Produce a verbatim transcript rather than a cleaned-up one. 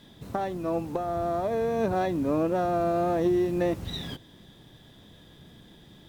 Hai no ba hai no rai ne